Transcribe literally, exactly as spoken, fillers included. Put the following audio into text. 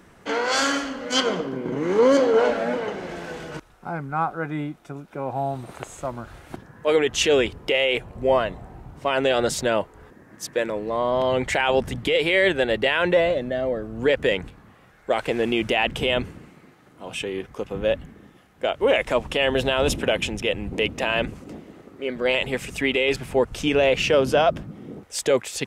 I am not ready to go home this summer. Welcome to Chile, day one. Finally on the snow. It's been a long travel to get here, then a down day, and now we're ripping. Rocking the new dad cam. I'll show you a clip of it. Got, we got a couple cameras now. This production's getting big time. Me and Brant here for three days before Kile shows up. Stoked to